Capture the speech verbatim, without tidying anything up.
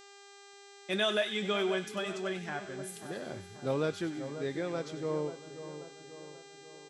And they'll let you go when twenty twenty happens. Yeah, they'll let you. They're gonna let you go